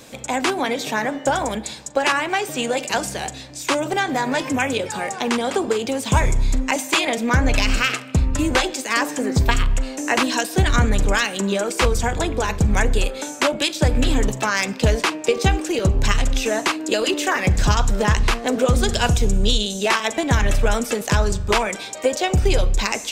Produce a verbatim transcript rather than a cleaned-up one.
Everyone is trying to bone, but I might see like Elsa, swerving on them like Mario Kart. I know the way to his heart. I see in his mind like a hat. He like just asks cause it's fat. I be hustling on the grind, yo, so his heart like black market. Yo, bitch like me hard to find, cause bitch I'm Cleopatra. Yo, he tryna cop that. Them girls look up to me, yeah, I've been on a throne since I was born. Bitch I'm Cleopatra.